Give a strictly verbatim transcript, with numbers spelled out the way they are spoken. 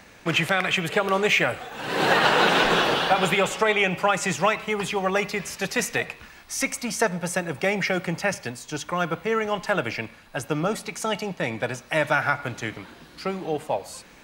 When she found out she was coming on this show. That was the Australian Price is Right. Here was your related statistic. sixty-seven percent of game show contestants describe appearing on television as the most exciting thing that has ever happened to them. True or false?